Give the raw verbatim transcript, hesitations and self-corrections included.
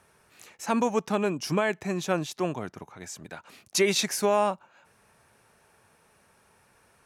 삼 부부터는 주말 텐션 시동 걸도록 하겠습니다. 제이식스와